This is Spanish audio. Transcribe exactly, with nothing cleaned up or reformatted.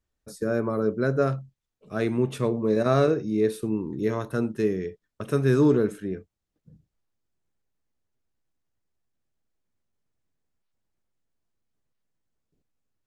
la ciudad de Mar del Plata hay mucha humedad y es un, y es bastante, bastante duro el frío.